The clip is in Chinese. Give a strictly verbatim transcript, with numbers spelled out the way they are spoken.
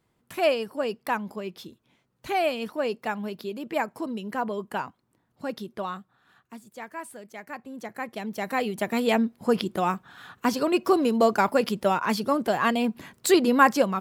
退火降火气，退火降火气，你比较困眠较无够，火气大。也是食较涩、食较甜、食较咸、食较油、食较咸，火气大；也是讲你困眠无够，火气大；也是讲着安尼，水啉啊少嘛，